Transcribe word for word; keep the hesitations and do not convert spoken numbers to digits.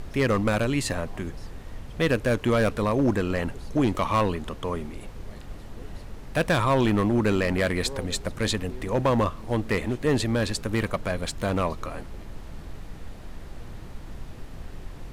Tiedon määrä lisääntyy. Meidän täytyy ajatella uudelleen, kuinka hallinto toimii. Tätä hallinnon uudelleenjärjestämistä presidentti Obama on tehnyt ensimmäisestä virkapäivästään alkaen.